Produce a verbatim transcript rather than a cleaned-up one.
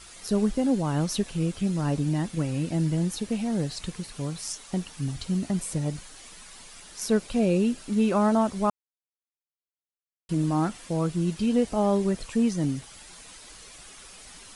So within a while Sir Kay came riding that way, and then Sir Gaheris took his horse and met him and said, Sir Kay, ye are not wise, King Mark, for he dealeth all with treason.